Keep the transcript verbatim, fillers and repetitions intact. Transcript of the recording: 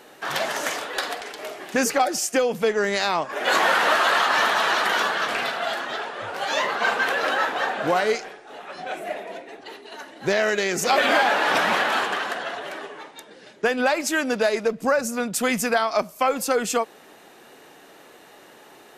This guy's still figuring it out. Wait. There it is. Okay. Then later in the day, the president tweeted out a Photoshop